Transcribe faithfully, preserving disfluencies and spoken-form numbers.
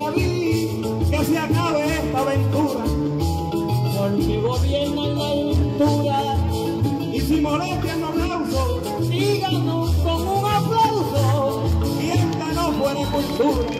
Que se acabe esta aventura. Porque gobierna en la aventura. Y si molestia no causo, díganos con un aplauso. Y esta no fuera cultura.